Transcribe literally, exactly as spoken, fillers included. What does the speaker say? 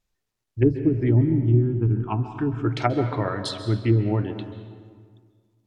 This was the only year that an Oscar for title cards would be awarded.